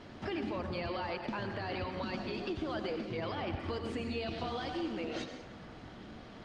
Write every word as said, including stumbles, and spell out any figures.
Калифорния Лайт, Онтарио Маки и Филадельфия Лайт по цене половины.